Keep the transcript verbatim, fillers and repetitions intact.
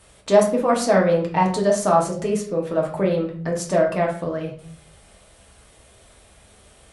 Just before serving, add to the sauce a teaspoonful of cream and stir carefully.